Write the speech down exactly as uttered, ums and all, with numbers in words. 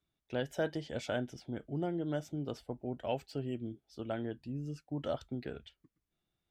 Gleichzeitig erscheint es mir unangemessen, das Verbot aufzuheben, solange dieses Gutachten gilt.